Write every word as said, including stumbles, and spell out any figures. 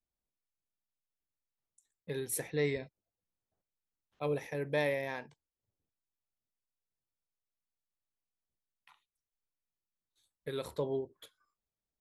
السحلية أو الحرباية يعني. الأخطبوط.